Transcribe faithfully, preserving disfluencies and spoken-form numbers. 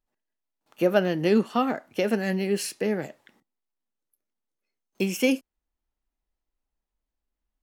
given a new heart, given a new spirit. Ezekiel